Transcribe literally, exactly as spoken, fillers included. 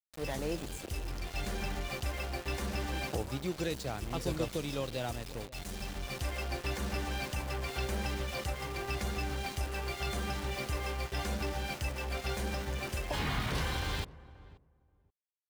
ale ediției. Ovidiu Greceanu, a conductorilor de la metrou.